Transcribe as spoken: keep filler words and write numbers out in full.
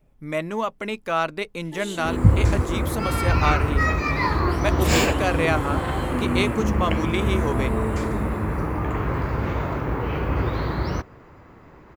ਮੈਨੂੰ ਆਪਣੀ ਕਾਰ ਦੇ ਇੰਜਣ ਨਾਲ ਇਹ ਅਜੀਬ ਸਮੱਸਿਆ ਆ ਰਹੀ ਹੈ। ਮੈਂ ਉਮੀਦ ਕਰ ਰਿਹਾ ਹਾਂ ਕਿ ਇਹ ਕੁਝ ਮਾਮੂਲੀ ਹੀ ਹੋਵੇ।